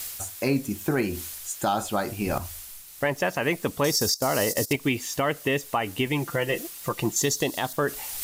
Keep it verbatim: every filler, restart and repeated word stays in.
eighty-three starts right here. Francesc, I think the place to start, I, I think we start this by giving credit for consistent effort